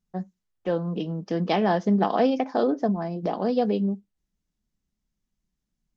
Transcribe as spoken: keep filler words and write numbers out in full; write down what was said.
Ờ, trường trường trả lời xin lỗi các thứ xong rồi đổi giáo viên luôn.